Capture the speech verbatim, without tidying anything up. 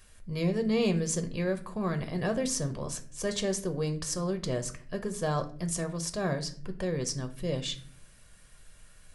Near the name is an ear of corn and other symbols, such as the winged solar disk, a gazelle, and several stars, but there is no fish.